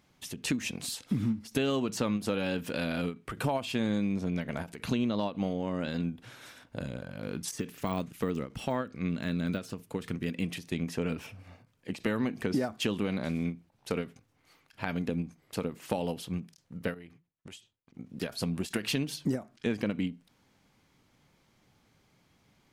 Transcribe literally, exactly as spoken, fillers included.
institutions, mm-hmm. still with some sort of uh, precautions, and they're going to have to clean a lot more and uh, sit far further apart, and, and, and that's of course going to be an interesting sort of experiment, because yeah. children and sort of having them sort of follow some very yeah some restrictions yeah. is going to be